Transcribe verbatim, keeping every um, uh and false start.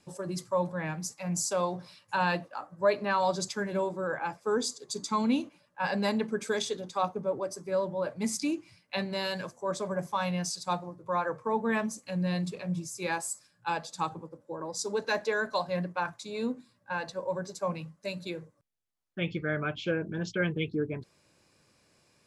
for these programs. And so uh, right now, I'll just turn it over uh, first to Tony uh, and then to Patricia to talk about what's available at Misty. And then, of course, over to Finance to talk about the broader programs, and then to M G C S uh, to talk about the portal. So with that, Derek, I'll hand it back to you, uh, to over to Tony. Thank you. Thank you very much, uh, Minister, and thank you again.